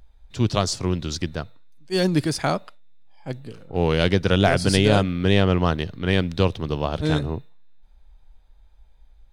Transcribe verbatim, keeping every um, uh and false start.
تو ترانسفير ويندوز قدام. في عندك اسحاق حق اوه يا قدر اللاعب من ايام من ايام المانيا من ايام دورتموند الظاهر كان هو